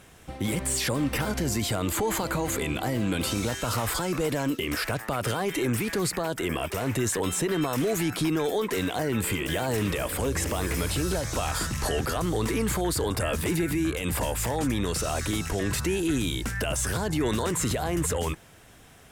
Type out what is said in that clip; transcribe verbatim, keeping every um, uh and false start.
Jetzt schon Karte sichern, Vorverkauf in allen Mönchengladbacher Freibädern, im Stadtbad Reit, im Vitusbad, im Atlantis und Cinema Movie Kino und in allen Filialen der Volksbank Mönchengladbach. Programm und Infos unter w w w punkt n v v dash a g punkt d e. Das Radio neunzig Komma eins und